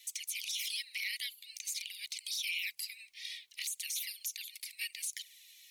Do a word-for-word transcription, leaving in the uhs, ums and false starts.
Es geht tatsächlich viel mehr darum, dass die Leute nicht hierher kommen, als dass wir uns darum kümmern, dass